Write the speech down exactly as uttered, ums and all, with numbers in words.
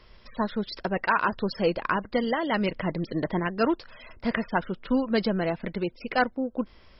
ተከሳሾች ጠበቃ አቶ ሰይድ አብደላ ለአሜሪካ ድምጽ እንደተናገሩት ተከሳሾቹ መጀመሪያ ፍርድ ቤት ሲቀርቡ